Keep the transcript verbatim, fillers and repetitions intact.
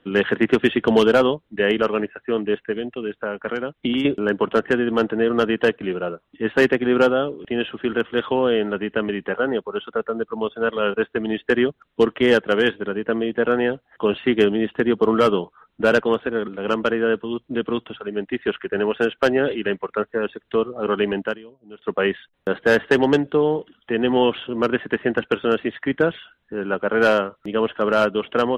el ejercicio físico moderado, de ahí la organización de este evento, de esta carrera, y la importancia de mantener una dieta equilibrada. Esta dieta equilibrada tiene su fiel reflejo en la dieta mediterránea, por eso tratan de promocionarla desde este ministerio, porque a través de la dieta mediterránea consigue el ministerio, por un lado, dar a conocer la gran variedad de, produ- de productos alimenticios que tenemos en España y la importancia del sector agroalimentario en nuestro país. Hasta este momento tenemos más de setecientas personas inscritas. La carrera, digamos que habrá dos tramos.